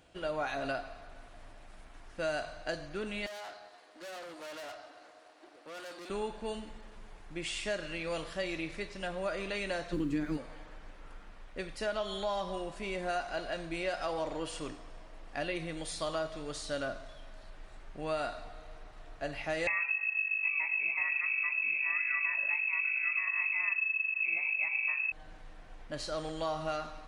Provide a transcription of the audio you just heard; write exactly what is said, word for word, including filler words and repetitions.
جل وعلا. فالدنيا دار بلاء ونبلوكم بالشر والخير فتنة وإلينا ترجعون. ابتلى الله فيها الأنبياء والرسل عليهم الصلاة والسلام، والحياة نسأل الله